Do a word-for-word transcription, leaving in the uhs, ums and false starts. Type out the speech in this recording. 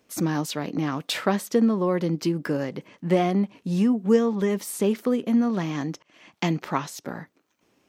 smiles right now. Trust in the Lord and do good. Then you will live safely in the land and prosper.